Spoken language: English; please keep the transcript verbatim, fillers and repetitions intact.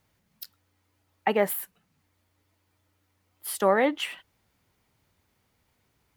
I guess, storage?